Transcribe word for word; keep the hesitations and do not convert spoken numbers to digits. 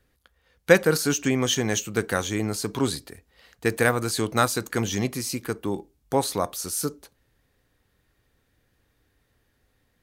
Петър също имаше нещо да каже и на съпрузите. Те трябва да се отнасят към жените си като по-слаб със съд.